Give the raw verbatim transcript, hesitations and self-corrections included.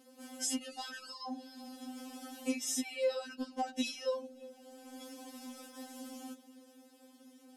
Sin embargo, deseo el compartido.